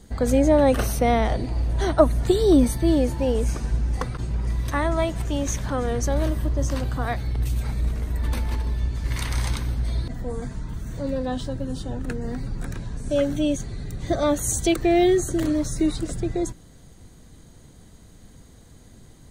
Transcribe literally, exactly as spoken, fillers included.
Because these are like sad. Oh, these, these, these. I like these colors. I'm gonna put this in the cart. Oh my gosh, look at the shop from there. They have these uh, stickers and the sushi stickers.